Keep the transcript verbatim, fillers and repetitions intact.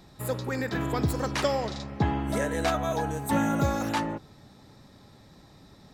sa queen del fanzo ratton. Vieni la paura